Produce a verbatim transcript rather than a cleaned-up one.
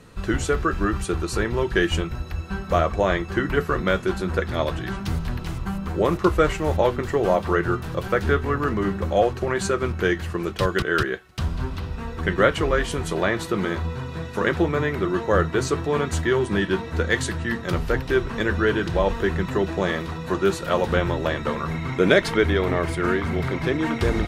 two separate groups at the same location by applying two different methods and technologies. One professional hog control operator effectively removed all twenty-seven pigs from the target area. Congratulations to Lance DeMint for implementing the required discipline and skills needed to execute an effective integrated wild pig control plan for this Alabama landowner. The next video in our series will continue to demonstrate